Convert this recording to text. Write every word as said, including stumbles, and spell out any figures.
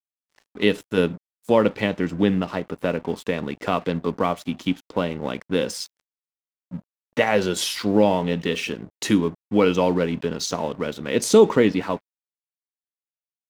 if the Florida Panthers win the hypothetical Stanley Cup and Bobrovsky keeps playing like this, that is a strong addition to a, what has already been a solid resume. It's so crazy how